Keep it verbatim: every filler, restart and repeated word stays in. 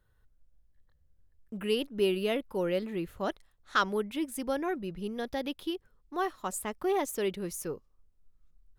Great Barrier Corel ৰীফত সামুদ্ৰিক জীৱনৰ বিভিন্নতা দেখি মই সঁচাকৈয়ে আচৰিত হৈছোঁ।